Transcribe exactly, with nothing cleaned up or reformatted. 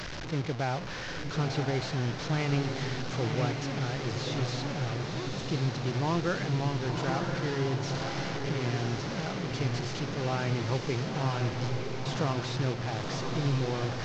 think about conservation and planning for what uh, is just uh, getting to be longer and longer drought periods, and uh, we can't just keep relying and hoping on strong snowpacks anymore.